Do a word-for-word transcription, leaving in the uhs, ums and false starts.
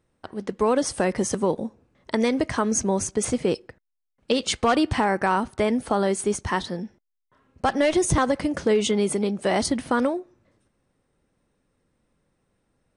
with the broadest focus of all, and then becomes more specific. Each body paragraph then follows this pattern. But notice how the conclusion is an inverted funnel?